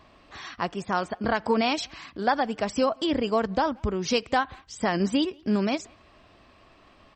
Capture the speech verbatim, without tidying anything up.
A qui se'ls reconeix la dedicació i rigor del projecte senzill només